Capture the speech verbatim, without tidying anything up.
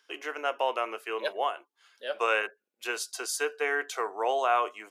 driven that ball down the field yep. and won. Yep. But just to sit there, to roll out, you've